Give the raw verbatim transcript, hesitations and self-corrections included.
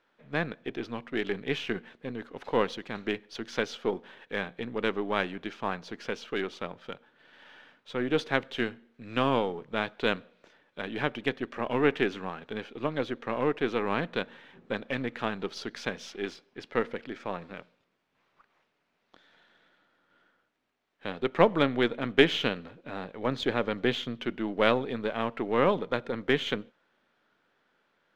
then it is not really an issue. Then, you, of course, you can be successful uh, in whatever way you define success for yourself. Uh, so you just have to know that um, uh, you have to get your priorities right. And if, as long as your priorities are right, uh, then any kind of success is, is perfectly fine. Uh. Uh, the problem with ambition, uh, once you have ambition to do well in the outer world, that ambition